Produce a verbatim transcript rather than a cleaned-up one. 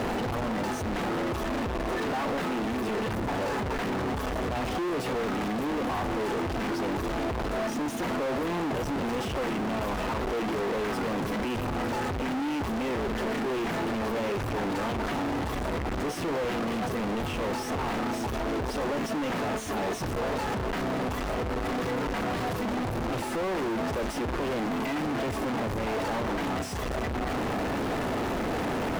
elements in the earth, that will be easier to follow. Now here's where the new operator comes in. Since the program doesn't initially know how big your array is going to be, you need new to create an array during runtime. This array needs an initial size, so let's make that size four. A for loop lets you put in n different array elements.